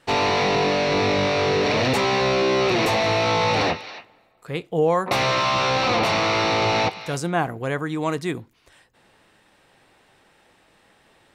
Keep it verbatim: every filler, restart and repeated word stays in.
Okay, or doesn't matter, whatever you want to do.